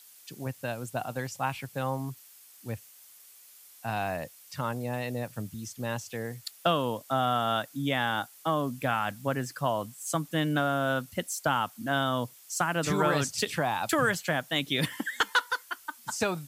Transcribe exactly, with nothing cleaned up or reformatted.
with the, it was the other slasher film with uh, Tanya in it from Beastmaster. Oh, uh, yeah. Oh, God. What is it called? Something, uh, Pit Stop. No. Side of the Tourist road. Tourist Trap. Tourist Trap. Thank you. So